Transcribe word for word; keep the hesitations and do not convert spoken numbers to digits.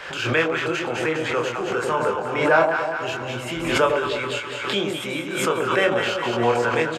dos membros dos Conselhos de Cooperação da Comunidade nos municípios abrangidos, que incide sobre temas como orçamento